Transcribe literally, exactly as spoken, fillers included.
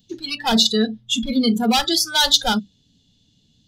Şüpheli kaçtı. Şüphelinin tabancasından çıkan